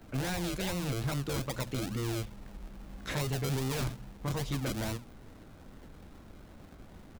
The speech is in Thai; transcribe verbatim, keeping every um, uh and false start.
หน้านี้ก็ยังเหมือนทำตัวปกติดีใครจะไปรู้ล่ะว่าเขาคิดแบบนั้น